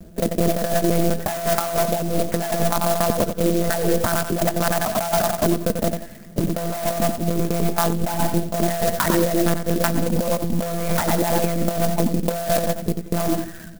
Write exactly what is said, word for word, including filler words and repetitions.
Islam